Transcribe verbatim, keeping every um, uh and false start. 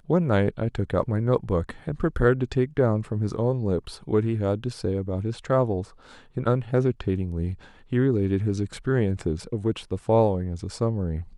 One night I took out my notebook and prepared to take down from his own lips what he had to say about his travels, and unhesitatingly he related his experiences, of which the following is a summary.